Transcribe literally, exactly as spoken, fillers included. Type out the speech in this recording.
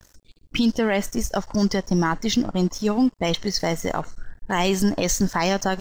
Pinterest ist aufgrund der thematischen Orientierung, beispielsweise auf Reisen, Essen, Feiertage